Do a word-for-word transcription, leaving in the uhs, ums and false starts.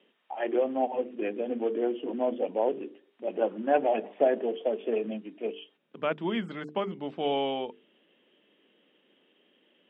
I don't know if there's anybody else who knows about it, but I've never had sight of such an invitation. But who is responsible for